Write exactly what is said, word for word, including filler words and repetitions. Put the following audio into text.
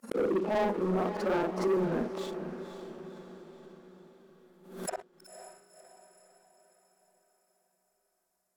So be careful not to add too much.